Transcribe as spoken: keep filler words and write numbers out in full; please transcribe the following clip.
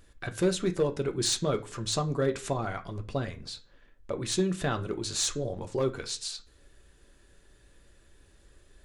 At first we thought that it was smoke from some great fire on the plains, but we soon found that it was a swarm of locusts.